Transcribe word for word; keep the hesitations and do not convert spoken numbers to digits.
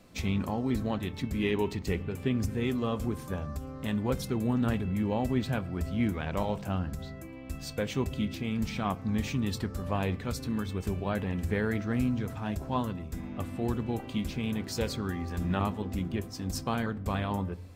Shane always wanted to be able to take the things they love with them. And what's the one item you always have with you at all times? Special Keychain Shop mission is to provide customers with a wide and varied range of high-quality, affordable keychain accessories and novelty gifts inspired by all the